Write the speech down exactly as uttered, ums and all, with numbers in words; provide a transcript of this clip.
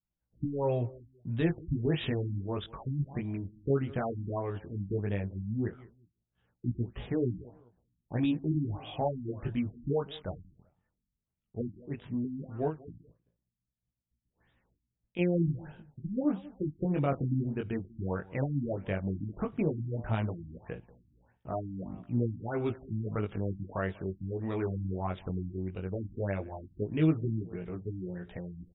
Well, this tuition was costing me thirty thousand dollars in dividends a year, which is terrible. I mean, it is hard to be short stuff. Like, it's not working. And here's the thing about the movie The Big Short, and I like that movie. It took me a long time to watch it. Um, you know, I was by the financial crisis and didn't really want to watch the movie, but eventually I watched it. And it was really good. It was really entertaining.